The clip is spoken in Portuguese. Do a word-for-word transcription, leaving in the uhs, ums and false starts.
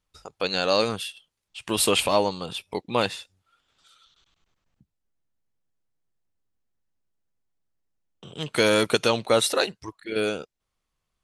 Apanhar alguns. Os professores falam, mas pouco mais. O que, o que até é um bocado estranho, porque